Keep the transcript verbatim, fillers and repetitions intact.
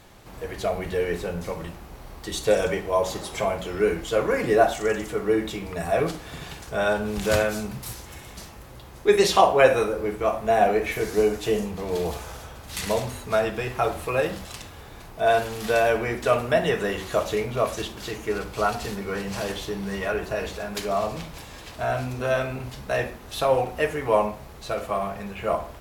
every time we do it, and probably disturb it whilst it's trying to root. So really that's ready for rooting now, and um, with this hot weather that we've got now, it should root in for a month maybe, hopefully. And uh, we've done many of these cuttings off this particular plant in the greenhouse, in the Arid House down the garden, and um, they've sold every one so far in the shop.